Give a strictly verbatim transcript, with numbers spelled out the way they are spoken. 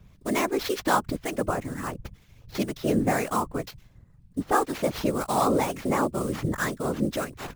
Whenever she stopped to think about her height, she became very awkward, and felt as if she were all legs and elbows and ankles and joints.